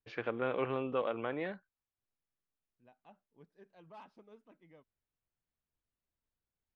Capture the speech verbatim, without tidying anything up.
مش خلينا نقول هولندا والمانيا. لا، واتقل بقى عشان ناقص لك اجابه.